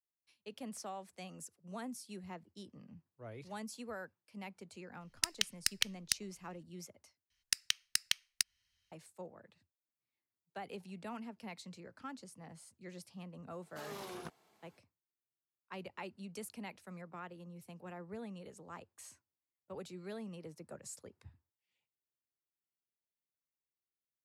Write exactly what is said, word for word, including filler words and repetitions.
It can solve things once you have eaten. Right. Once you are connected to your own consciousness, you can then choose how to use it. Life forward. But if you don't have connection to your consciousness, you're just handing over. Like, I, I, you disconnect from your body and you think, what I really need is likes. But what you really need is to go to sleep.